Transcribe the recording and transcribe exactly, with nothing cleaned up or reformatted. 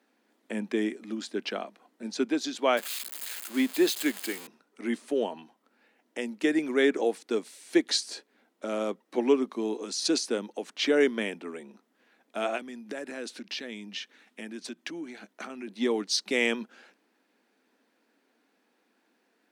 and they lose their job. And so this is why redistricting reform and getting rid of the fixed uh, political system of gerrymandering, uh, I mean, that has to change, and it's a two hundred year old scam